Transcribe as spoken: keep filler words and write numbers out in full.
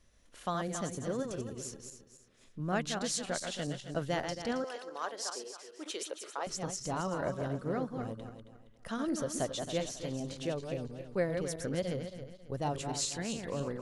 fine sensibilities, much destruction of that delicate modesty which is the priceless dower of young girlhood, comes of such jesting and joking where it is permitted, without restraint or